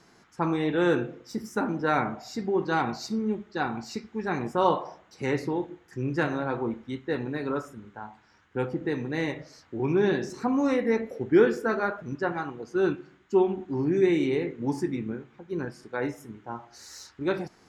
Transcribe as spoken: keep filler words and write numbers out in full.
사무엘은 십삼 장, 십오 장, 십육 장, 십구 장에서 계속 등장을 하고 있기 때문에 그렇습니다. 그렇기 때문에 오늘 사무엘의 고별사가 등장하는 것은 좀 의외의 모습임을 확인할 수가 있습니다. 우리가 계속